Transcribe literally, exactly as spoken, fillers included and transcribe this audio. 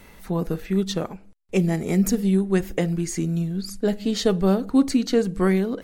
for the future. In an interview with N B C News, Lakeisha Burke, who teaches Braille